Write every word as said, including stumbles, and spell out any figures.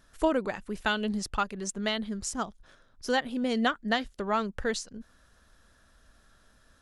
photograph we found in his pocket is the man himself, so that he may not knife the wrong person.